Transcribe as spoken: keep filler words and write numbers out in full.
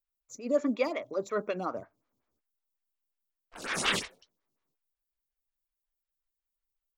He doesn't get it. Let's rip another.